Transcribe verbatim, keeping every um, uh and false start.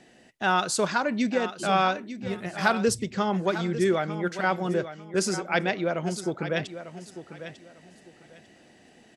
Uh, so how did you get, uh, so how, did you get uh, how did this become what you do? I mean, you're traveling to, I mean, this is, I met you at a homeschool convention.